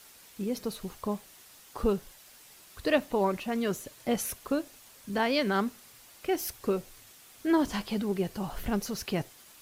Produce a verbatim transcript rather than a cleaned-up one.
Jest to słówko k, które w połączeniu z est daje nam qu'est-ce que. No takie długie to francuskie